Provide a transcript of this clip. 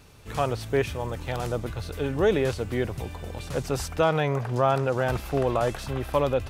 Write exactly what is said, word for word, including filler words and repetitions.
Kind of special on the calendar because it really is a beautiful course. It's a stunning run around four lakes and you follow the